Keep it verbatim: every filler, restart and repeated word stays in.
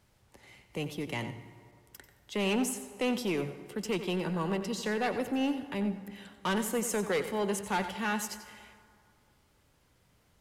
Thank you again. James, thank you for taking a moment to share that with me. I'm honestly so grateful. This podcast